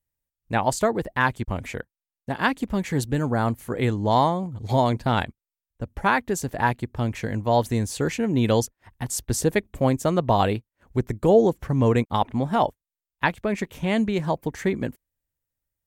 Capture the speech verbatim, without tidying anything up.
Now, I'll start with acupuncture. Now, acupuncture has been around for a long, long time. The practice of acupuncture involves the insertion of needles at specific points on the body with the goal of promoting optimal health. Acupuncture can be a helpful treatment.